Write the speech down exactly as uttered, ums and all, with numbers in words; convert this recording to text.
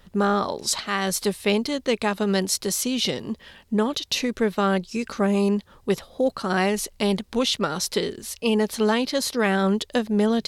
Miles has defended the government's decision not to provide Ukraine with Hawkeyes and Bushmasters in its latest round of military